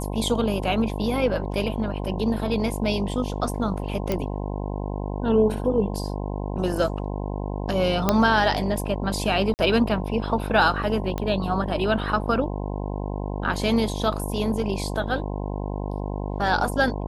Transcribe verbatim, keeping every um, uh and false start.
في شغل هيتعمل فيها، يبقى بالتالي احنا محتاجين نخلي الناس ما يمشوش اصلا في الحتة دي. المفروض. بالظبط. آه، هما لا الناس كانت ماشية عادي، تقريبا كان في حفرة او حاجة زي كده، يعني هما تقريبا حفروا عشان الشخص ينزل يشتغل. فاصلا